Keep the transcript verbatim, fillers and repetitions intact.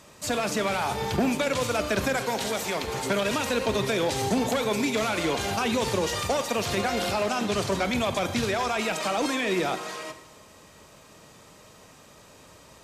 Se las llevará un verbo de la tercera conjugación, pero además del pototeo, un juego millonario. Hay otros, otros que irán jalonando nuestro camino a partir de ahora y hasta la una y media.